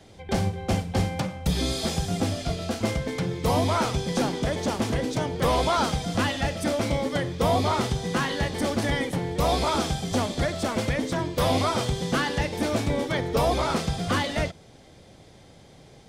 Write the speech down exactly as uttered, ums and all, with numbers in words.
Toma, jump, jump, jump. Toma, I like to move it. Toma, I like to dance. Toma, jump, jump, jump. Toma, I like to move it. Toma, I like.